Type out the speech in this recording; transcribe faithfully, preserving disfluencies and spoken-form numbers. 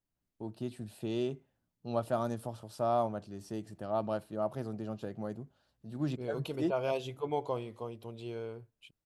Ok, tu le fais. On va faire un effort sur ça, on va te laisser, et cetera. Bref, et après, ils ont été gentils avec moi et tout. Et du coup, j'ai Mais, quand même ok, mais fait. t'as réagi comment quand, ils- quand ils t'ont dit euh,